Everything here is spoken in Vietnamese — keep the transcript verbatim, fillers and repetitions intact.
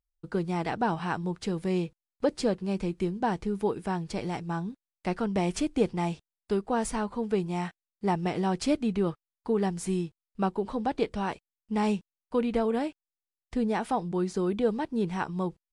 Cửa nhà đã bảo Hạ Mộc trở về, bất chợt nghe thấy tiếng bà Thư vội vàng chạy lại mắng, cái con bé chết tiệt này, tối qua sao không về nhà, làm mẹ lo chết đi được, cô làm gì mà cũng không bắt điện thoại, này, cô đi đâu đấy? Thư Nhã Vọng bối rối đưa mắt nhìn Hạ Mộc,